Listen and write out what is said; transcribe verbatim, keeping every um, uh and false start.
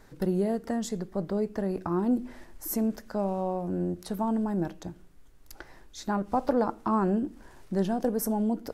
prieten și după doi trei ani simt că ceva nu mai merge. Și în al patrulea an deja trebuie să mă mut